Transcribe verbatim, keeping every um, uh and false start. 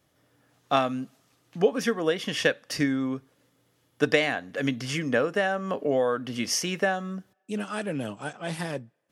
Um, what was your relationship to the band? I mean, did you know them or did you see them? You know, I don't know. I, I had